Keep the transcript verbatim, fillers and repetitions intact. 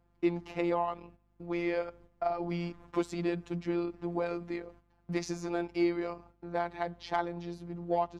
in Cayon, where uh, we proceeded to drill the well there. This is in an area that had challenges with water